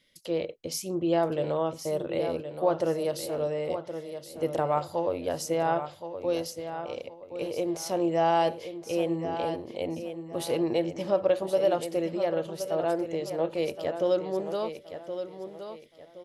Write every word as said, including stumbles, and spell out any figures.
que es inviable, ¿no? Hacer eh, cuatro días solo de, de trabajo, ya sea pues eh, en sanidad, en, en, en, pues en el tema, por ejemplo, de la hostelería, los restaurantes, ¿no? Que, que a todo el mundo